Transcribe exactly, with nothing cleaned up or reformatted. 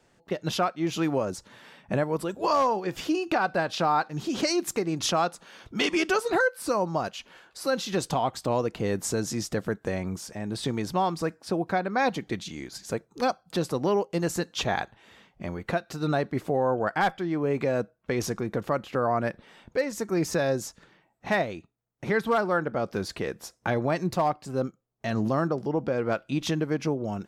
getting the shot usually was. And everyone's like, whoa, if he got that shot and he hates getting shots, maybe it doesn't hurt so much. So then she just talks to all the kids, says these different things, and Asumi's mom's like, so what kind of magic did you use? He's like, well, just a little innocent chat. And we cut to the night before, where after Yuiga basically confronted her on it, basically says, hey, here's what I learned about those kids. I went and talked to them and learned a little bit about each individual one,